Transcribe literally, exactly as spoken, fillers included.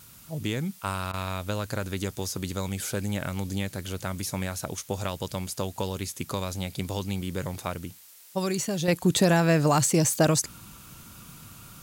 objem a veľakrát vedia pôsobiť veľmi všedne a nudne, takže tam by som ja sa už pohral potom s tou koloristikou a s nejakým vhodným výberom farby. Hovorí sa, že kučeravé vlasy a starostlivosť